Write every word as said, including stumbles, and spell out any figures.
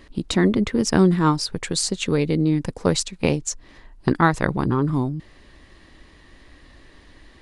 He turned into his own house, which was situated near the cloister gates, and Arthur went on home.